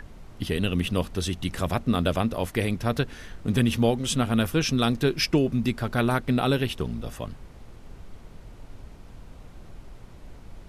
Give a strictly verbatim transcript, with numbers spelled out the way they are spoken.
Ich erinnere mich noch, dass ich die Krawatten an der Wand aufgehängt hatte, und wenn ich morgens nach einer frischen langte, stoben die Kakerlaken in alle Richtungen davon.